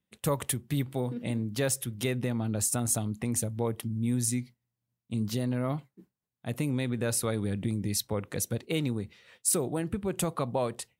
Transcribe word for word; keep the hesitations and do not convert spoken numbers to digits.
talk to people mm-hmm. and just to get them understand some things about music in general. I think maybe that's why we are doing this podcast. But anyway, so when people talk about